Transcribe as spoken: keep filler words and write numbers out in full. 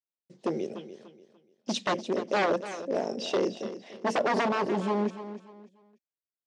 Gittim yine. Hiç beklemedim. Evet. Yani şeydi. Mesela o zaman üzülmüş